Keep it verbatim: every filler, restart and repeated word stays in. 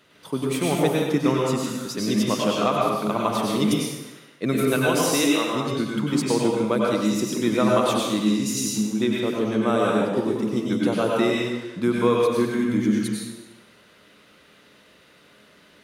Introduction, en fait, tout est dans le titre. C'est Mixed Martial Arts, donc arts martiaux mixtes. Et donc finalement, c'est un mix de tous les sports de combat qui existent, tous les arts martiaux qui existent. Si vous voulez faire du M M A et adapter vos techniques de karaté, de boxe, de lutte, de jiu-jitsu.